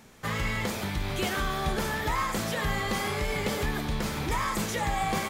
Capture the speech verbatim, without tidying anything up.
Get on the last train, last train.